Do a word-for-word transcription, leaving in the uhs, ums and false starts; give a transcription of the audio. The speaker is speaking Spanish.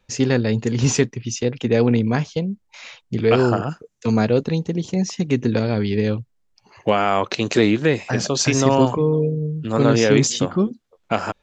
decirle a la inteligencia artificial que te haga una imagen y luego Ajá. tomar otra inteligencia que te lo haga video. Wow, qué increíble. Ha- Eso sí Hace no, poco no lo había conocí a un visto. chico Ajá.